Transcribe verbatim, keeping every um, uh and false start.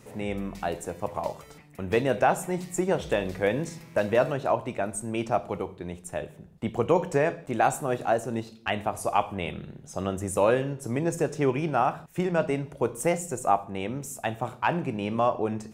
nehmen, als ihr verbraucht. Und wenn ihr das nicht sicherstellen könnt, dann werden euch auch die ganzen Meta-Produkte nichts helfen. Die Produkte, die lassen euch also nicht einfach so abnehmen, sondern sie sollen, zumindest der Theorie nach, vielmehr den Prozess des Abnehmens einfach angenehmer und